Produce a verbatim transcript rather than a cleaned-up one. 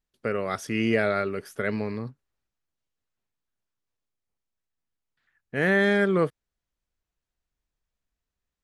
pero así a lo extremo, ¿no? Eh, los